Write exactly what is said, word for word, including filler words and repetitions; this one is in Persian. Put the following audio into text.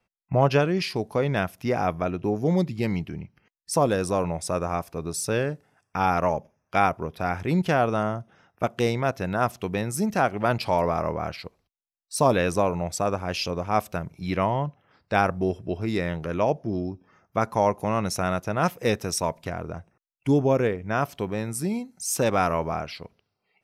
ماجرای شوک‌های نفتی اول و دوم رو دیگه میدونیم. سال هزار و نهصد و هفتاد و سه اعراب غرب رو تحریم کردن و قیمت نفت و بنزین تقریباً چهار برابر شد. سال هزار و نهصد و هشتاد و هفت هم ایران در بحبوحه انقلاب بود و کارکنان صنعت نفت اعتصاب کردند. دوباره نفت و بنزین سه برابر شد.